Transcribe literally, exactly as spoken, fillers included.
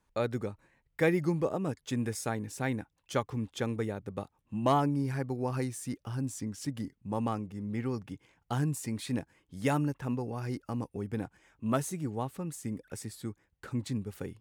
ꯑꯗꯨꯒ ꯀꯔꯤꯒꯨꯝꯕ ꯑꯃ ꯆꯤꯟꯗ ꯁꯥꯏꯅ ꯁꯥꯏꯅ ꯆꯥꯛꯈꯨꯝ ꯆꯪꯕ ꯌꯥꯗꯕ ꯃꯥꯡꯉꯤ ꯍꯥꯏꯕ ꯋꯥꯍꯩꯁꯤ ꯑꯍꯟꯁꯤꯡꯁꯤꯒꯤ ꯃꯃꯥꯡꯒꯤ ꯃꯤꯔꯣꯜꯒꯤ ꯑꯍꯟꯁꯤꯡꯁꯤꯅ ꯌꯥꯝꯅ ꯊꯝꯕ ꯋꯥꯍꯩ ꯑꯃ ꯑꯣꯏꯕꯅ ꯃꯁꯤꯒꯤ ꯋꯥꯐꯝꯁꯤꯡ ꯑꯁꯤꯁꯨ ꯈꯪꯖꯤꯟꯕ ꯐꯩ꯫